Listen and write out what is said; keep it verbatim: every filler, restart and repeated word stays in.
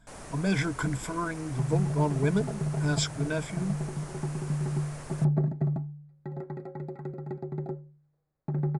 A measure conferring the vote on women? Asked the nephew.